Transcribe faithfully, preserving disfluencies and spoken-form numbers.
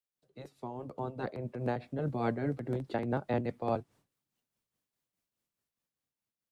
is found on the international border between China and Nepal.